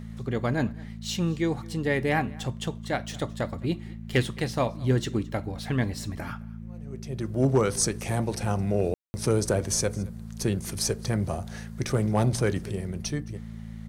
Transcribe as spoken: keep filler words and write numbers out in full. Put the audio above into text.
의료관은 신규 확진자에 대한 접촉자 추적 작업이 계속해서 이어지고 있다고 설명했습니다. Who attended Woolworths at Campbelltown Mall on Thursday the seventeenth of September between one thirty p m and two p m